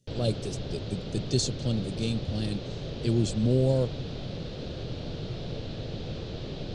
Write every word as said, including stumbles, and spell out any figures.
like the, the, the discipline of the game plan. It was more